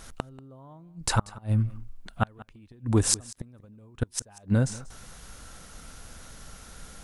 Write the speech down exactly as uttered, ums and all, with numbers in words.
A long time, I repeated with something of a note of sadness.